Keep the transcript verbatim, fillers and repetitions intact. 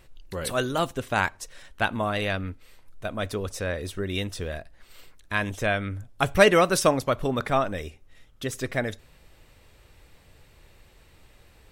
Right. So I love the fact that my um, that my daughter is really into it. And um, I've played her other songs by Paul McCartney just to kind of